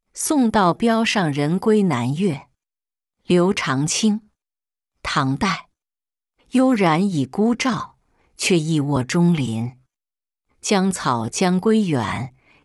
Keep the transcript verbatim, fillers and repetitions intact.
送到标上人归南岳。刘长卿，唐代。悠然以孤照，却亦卧中林。江草将归远，